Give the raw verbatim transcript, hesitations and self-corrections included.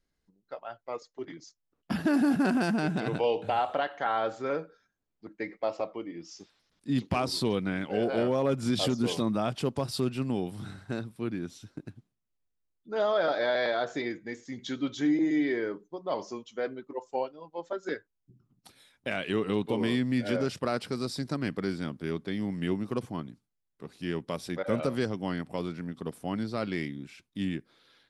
Nunca mais passo por isso. Prefiro voltar para casa do que ter que passar por isso. E tipo, passou, né? Ou, é, ou ela desistiu passou. do estandarte ou passou de novo. Por isso. Não, é, é assim, nesse sentido de... Não, se eu não tiver microfone, eu não vou fazer. É, eu, eu tomei medidas é. práticas assim também. Por exemplo, eu tenho o meu microfone. Porque eu passei é. tanta vergonha por causa de microfones alheios. E